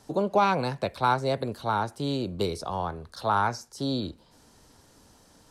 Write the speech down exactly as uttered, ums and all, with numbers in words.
กว้างๆนะแต่คลาสนี้เป็นคลาสที่ based on คลาสที่